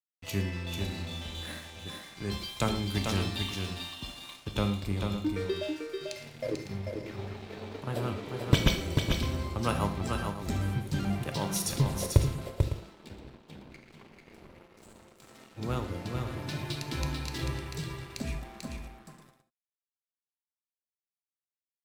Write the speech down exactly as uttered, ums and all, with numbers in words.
Jin, Jin, the Dungeon, Dungeon, the Dungeon, Dungeon. I don't know, I don't know. I'm not helping, I'm not helping. Get lost, get lost. Well, well.